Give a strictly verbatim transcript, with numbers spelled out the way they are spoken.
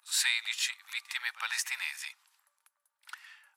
sedici vittime palestinesi.